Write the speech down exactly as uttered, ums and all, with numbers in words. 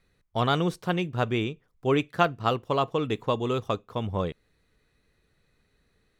অনানুষ্ঠানিকভাৱেই পৰীক্ষাত ভাল ফলাফল দেখুৱাবলৈ সক্ষম হয়